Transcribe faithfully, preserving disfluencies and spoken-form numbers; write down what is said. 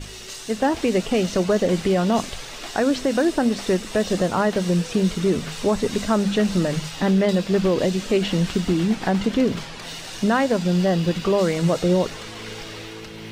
If that be the case, or whether it be or not, I wish they both understood better than either of them seem to do, what it becomes gentlemen and men of liberal education to be and to do. Neither of them then would glory in what they ought